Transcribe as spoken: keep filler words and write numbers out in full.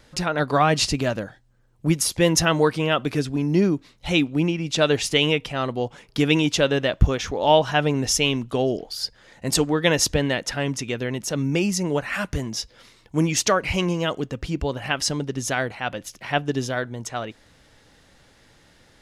out in our garage together. We'd spend time working out because we knew, hey, we need each other, staying accountable, giving each other that push. We're all having the same goals. And so we're going to spend that time together. And it's amazing what happens when you start hanging out with the people that have some of the desired habits, have the desired mentality.